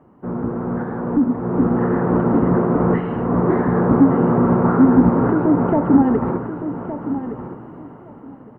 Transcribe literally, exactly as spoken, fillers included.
Just catch my